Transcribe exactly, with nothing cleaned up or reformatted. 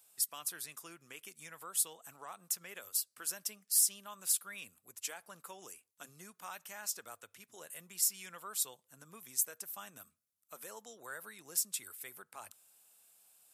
Sponsors include Make It Universal and Rotten Tomatoes, presenting Scene on the Screen with Jacqueline Coley, a new podcast about the people at N B C Universal and the movies that define them. Available wherever you listen to your favorite podcast.